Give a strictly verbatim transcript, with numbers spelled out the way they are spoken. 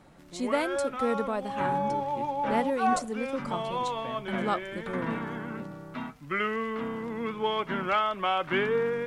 She then took Gerda by the hand, led her into the little cottage, and locked the door. Blues walking round my bed.